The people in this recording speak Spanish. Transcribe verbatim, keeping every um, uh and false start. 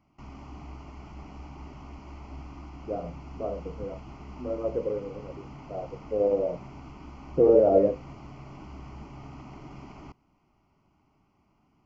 Ya, vale, pues mira, no hay más que ponerlo aquí, para que esto todo queda bien.